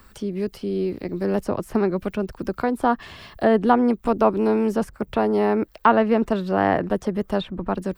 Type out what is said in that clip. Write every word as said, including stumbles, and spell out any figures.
Beauty jakby lecą od samego początku do końca. Dla mnie podobnym zaskoczeniem, ale wiem też, że dla ciebie też, bo bardzo